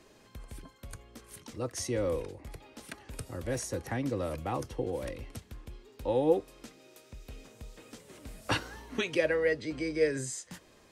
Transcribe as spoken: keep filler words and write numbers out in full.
Luxio. Harvesta, Tangela, Baltoy. Oh! We get a Regigigas.